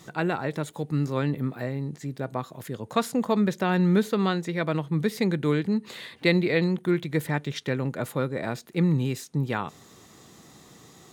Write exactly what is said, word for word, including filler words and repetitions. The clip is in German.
Alle Altersgruppen sollen im Einsiedlerbach auf ihre Kosten kommen. Bis dahin müsse man sich aber noch ein bisschen gedulden, denn die endgültige Fertigstellung erfolge erst im nächsten Jahr.